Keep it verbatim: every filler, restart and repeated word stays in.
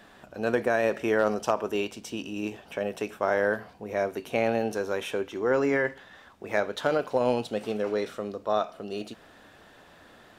Another guy up here on the top of the A T T E trying to take fire. We have the cannons, as I showed you earlier. We have a ton of clones making their way from the bot from the A T T E.